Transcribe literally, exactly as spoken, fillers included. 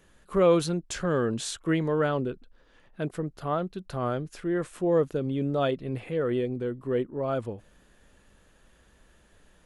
Crows and terns scream around it, and from time to time three or four of them unite in harrying their great rival.